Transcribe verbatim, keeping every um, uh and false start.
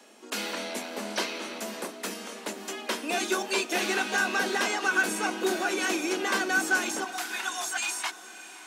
Ngayong ika'y ganap na malaya, mahal sa buhay ay hinana sa isang